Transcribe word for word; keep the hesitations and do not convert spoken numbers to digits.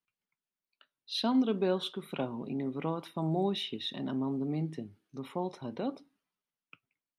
Sandra Belske frou yn in wrâld fan moaisjes en ammandeminten, befalt har dat?